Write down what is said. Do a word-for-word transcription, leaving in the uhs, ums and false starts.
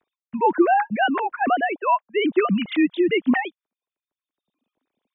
僕は我慢を噛まないと勉強に集中できない。